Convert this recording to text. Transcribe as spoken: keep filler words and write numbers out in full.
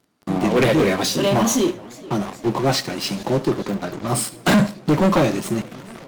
うらやましい。羨ましい。あの僕が司会進行ということになります。で今回はですね、